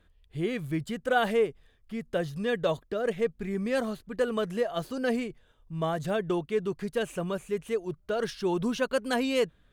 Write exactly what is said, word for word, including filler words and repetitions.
हे विचित्र आहे की तज्ज्ञ डॉक्टर हे प्रीमियर हॉस्पिटलमधले असूनही माझ्या डोकेदुखीच्या समस्येचे उत्तर शोधू शकत नाहीयेत!